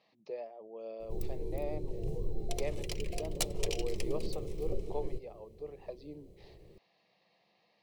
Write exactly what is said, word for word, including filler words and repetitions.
إبداع و وفنان و وجامد جدًا وبيوصّل الدور الكوميدي أو الدور الحزين